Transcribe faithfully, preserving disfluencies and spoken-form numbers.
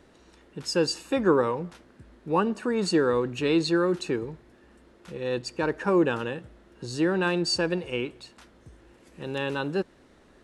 It says Figaro one three zero J zero two. It's got a code on it, zero nine seven eight. And then on this